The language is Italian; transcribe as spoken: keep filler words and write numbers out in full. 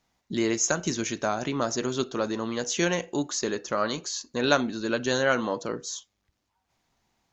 Le restanti società rimasero sotto la denominazione Hughes Electronics nell'ambito della General Motors.